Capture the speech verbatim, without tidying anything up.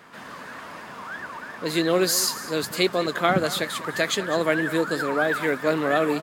As you notice, those tape on the car, that's extra protection. All of our new vehicles that arrive here at Glenmore Audi